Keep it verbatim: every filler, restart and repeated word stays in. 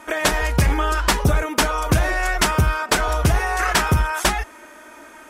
siempre el tema. Tú eres un problema, problema.